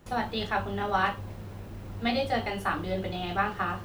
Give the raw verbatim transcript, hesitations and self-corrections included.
สวัสดีค่ะคุณนวัดไม่ได้เจอกันสามเดือนเป็นยังไงบ้างคะ